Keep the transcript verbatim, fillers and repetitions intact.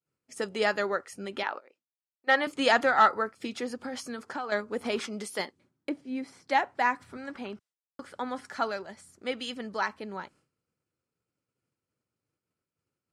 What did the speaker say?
of the other works in the gallery. None of the other artwork features a person of color with Haitian descent. If you step back from the painting, it looks almost colorless, maybe even black and white.